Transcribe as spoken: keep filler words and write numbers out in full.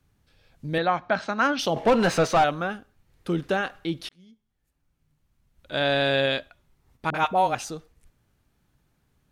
Mais leurs personnages sont pas nécessairement tout le temps écrits euh, par rapport à ça.